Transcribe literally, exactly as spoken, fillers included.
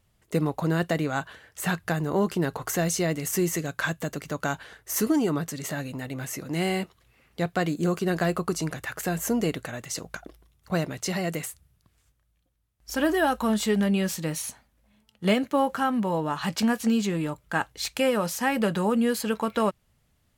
でもこのあたりはサッカーの大きな国際試合でスイスが勝った時とかすぐにお祭り騒ぎになりますよね。やっぱり陽気な外国人がたくさん住んでいるからでしょうか。小山千早です。それでは今週のニュースです。連邦官房ははちがつにじゅうよっか死刑を再度導入することを